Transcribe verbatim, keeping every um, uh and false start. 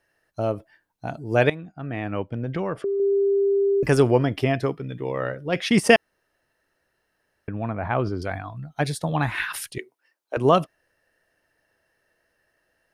of uh, letting a man open the door for because a woman can't open the door. Like she said in one of the houses I own, I just don't want to have to. I'd love